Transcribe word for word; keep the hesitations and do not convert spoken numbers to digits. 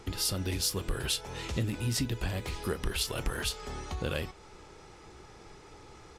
into Sunday slippers and the easy-to-pack gripper slippers that I